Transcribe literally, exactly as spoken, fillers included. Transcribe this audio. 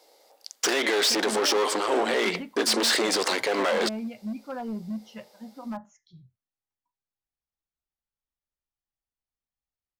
triggers die ervoor zorgen van, oh hé, hey, dit is misschien iets wat herkenbaar is. Nikolajewicz Reformacki.